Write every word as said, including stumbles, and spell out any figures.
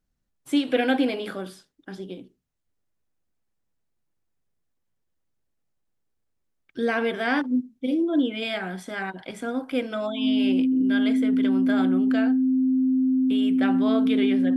Sí, pero no tienen hijos, así que la verdad no tengo ni idea. O sea, es algo que no he, no les he preguntado nunca y tampoco quiero yo saber.